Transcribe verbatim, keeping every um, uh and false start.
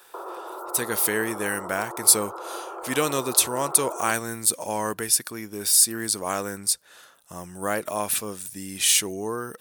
take a ferry there and back. And so, if you don't know, the Toronto Islands are basically this series of islands um, right off of the shore